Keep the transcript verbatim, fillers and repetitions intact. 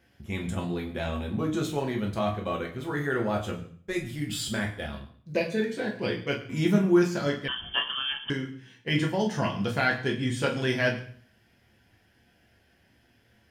came tumbling down, and we just won't even talk about it because we're here to watch a big, huge smackdown. That's it, exactly. But even with uh, Age of Ultron, the fact that you suddenly had